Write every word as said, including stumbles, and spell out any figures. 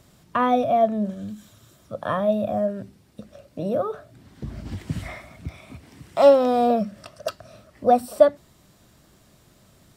I am I am real. And what's up?